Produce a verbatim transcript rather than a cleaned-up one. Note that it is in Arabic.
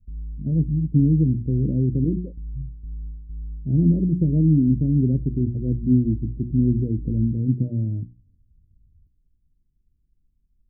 أنا سمعت ميزة متطور أوي. طب انت أنا برضه شغال مثلا جرافيك والحاجات دي وفي التكنولوجيا والكلام ده، انت